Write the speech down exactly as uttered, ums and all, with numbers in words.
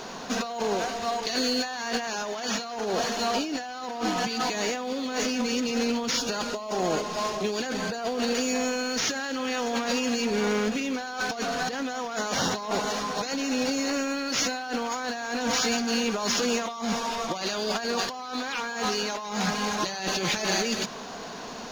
كلا لا وزر إلى ربك يومئذ المستقر ينبأ الإنسان يومئذ بما قدم وأخر بل الإنسان على نفسه بصيرة ولو ألقى معاذيره لا تحرك